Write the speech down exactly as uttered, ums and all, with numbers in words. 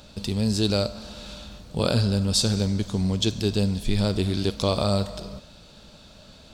منزلا، وأهلا وسهلا بكم مجددا في هذه اللقاءات